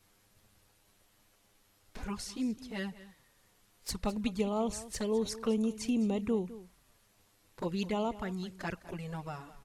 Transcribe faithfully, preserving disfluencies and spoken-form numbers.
Prosím tě, co pak by dělal s celou sklenicí medu? Povídala paní Karkulinová.